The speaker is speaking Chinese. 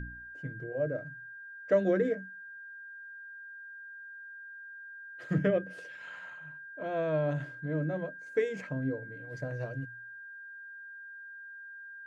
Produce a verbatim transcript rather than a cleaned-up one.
挺多的。张国立没有，呃，没有那么非常有名。我想想，你